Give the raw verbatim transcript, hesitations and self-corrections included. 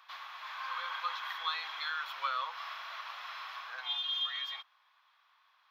So we have a bunch of flame here as well, and we're using